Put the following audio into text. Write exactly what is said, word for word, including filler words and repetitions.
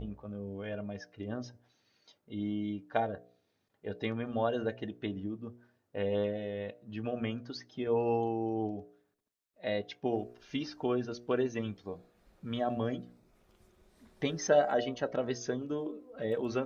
assim, quando eu era mais criança. E, cara, eu tenho memórias daquele período, é, de momentos que eu, é, tipo, fiz coisas, por exemplo, minha mãe, pensa a gente atravessando, é, usando